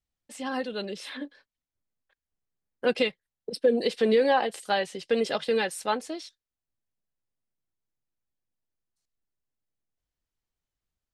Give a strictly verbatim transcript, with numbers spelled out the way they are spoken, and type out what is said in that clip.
Ist ja alt oder nicht? Okay, ich bin, ich bin jünger als dreißig. Bin ich auch jünger als zwanzig?